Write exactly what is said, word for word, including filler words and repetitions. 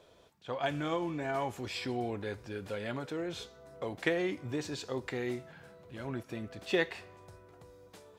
So I know now for sure that the diameter is okay, this is okay. The only thing to check